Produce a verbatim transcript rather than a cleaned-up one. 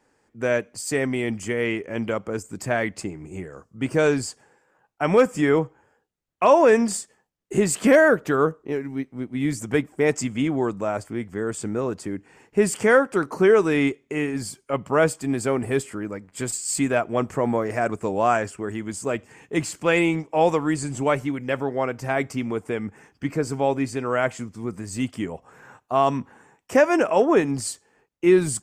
that Sammy and Jay end up as the tag team here, because I'm with you. Owens, his character, you know, we, we, we used the big fancy V word last week, verisimilitude. His character clearly is abreast in his own history. Like, just see that one promo he had with Elias where he was like explaining all the reasons why he would never want to tag team with him because of all these interactions with Ezekiel. Um, Kevin Owens is